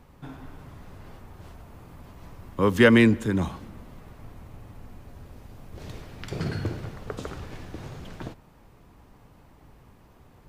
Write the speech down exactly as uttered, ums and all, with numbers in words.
Ovviamente no.